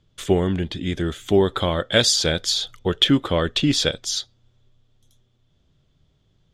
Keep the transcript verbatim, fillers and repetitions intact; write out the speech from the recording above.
formed into either four-car S sets or two-car T sets.